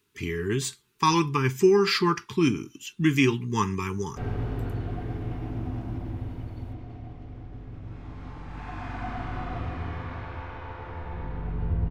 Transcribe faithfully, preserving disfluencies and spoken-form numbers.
appears, followed by four short clues, revealed one by one.